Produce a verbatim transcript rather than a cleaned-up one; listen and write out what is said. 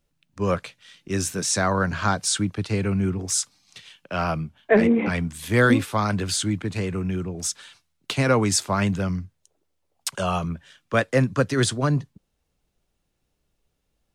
book is the sour and hot sweet potato noodles. Um, I, I'm very fond of sweet potato noodles. Can't always find them. Um, but, and, but there's one